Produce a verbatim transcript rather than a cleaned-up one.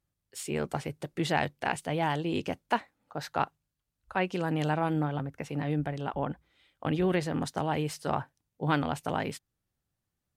silta sitten pysäyttää sitä jään liikettä, koska kaikilla niillä rannoilla, mitkä siinä ympärillä on, on juuri semmoista lajistoa, uhanalaista lajistoa,